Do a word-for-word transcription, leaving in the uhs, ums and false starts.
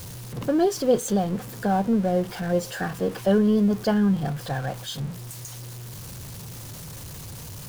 For most of its length, Garden Road carries traffic only in the downhill direction.